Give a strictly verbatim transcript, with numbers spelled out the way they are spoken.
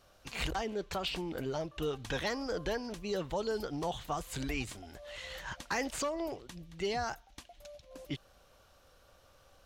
kleine Taschenlampe brennen, denn wir wollen noch was lesen. Ein Song, der